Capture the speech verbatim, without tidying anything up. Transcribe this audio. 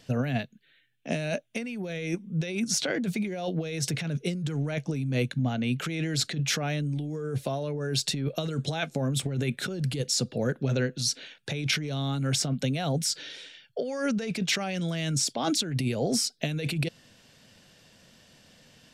the rent. Uh, anyway, they started to figure out ways to kind of indirectly make money. Creators could try and lure followers to other platforms where they could get support, whether it's Patreon or something else, or they could try and land sponsor deals and they could get